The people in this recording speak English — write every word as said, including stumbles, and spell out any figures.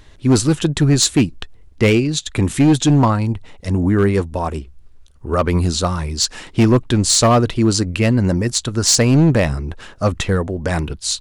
He was lifted to his feet, dazed, confused in mind, and weary of body. Rubbing his eyes, he looked and saw that he was again in the midst of the same band of terrible bandits.